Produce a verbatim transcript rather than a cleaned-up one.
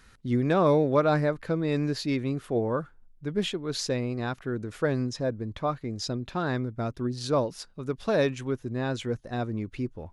"You know what I have come in this evening for," the bishop was saying after the friends had been talking some time about the results of the pledge with the Nazareth Avenue people.